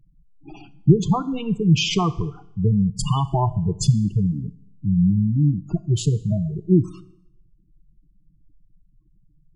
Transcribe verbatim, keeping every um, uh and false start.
There's hardly anything sharper than the top off of a tin can. And when you cut yourself down, oof.